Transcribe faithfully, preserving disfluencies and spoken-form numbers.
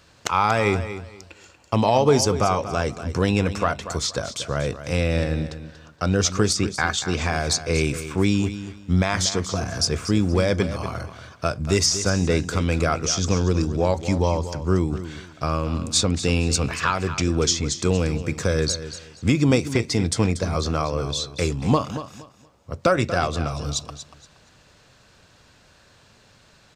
I, I'm always about like bringing in practical steps, right? And uh, Nurse Christy actually has a free masterclass, a free webinar uh, this Sunday coming out. She's going to really walk you all through um, some things on how to do what she's doing, because if you can make fifteen to twenty thousand dollars a month or thirty thousand dollars